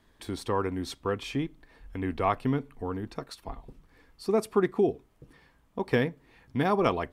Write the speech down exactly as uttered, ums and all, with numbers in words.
to start a new spreadsheet, a new document, or a new text file. So that's pretty cool. Okay, now what I'd like